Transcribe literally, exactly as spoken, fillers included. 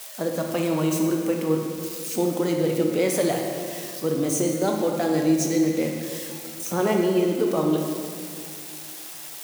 அதுக்கப்புறம் என் ஒய்ஃப் ஊருக்கு போய்ட்டு ஒரு ஃபோன் கூட இது வரைக்கும் பேசலை, ஒரு மெசேஜ் தான் போட்டாங்க ரீச்டுன்னுட்டு. ஆனால் நீ எதுக்கு இப்போ அவங்களுக்கு